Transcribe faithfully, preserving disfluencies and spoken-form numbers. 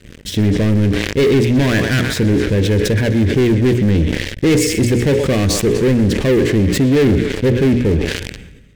Jimmy Bowman. It is my absolute pleasure to have you here with me. This is the podcast that brings poetry to you, the people.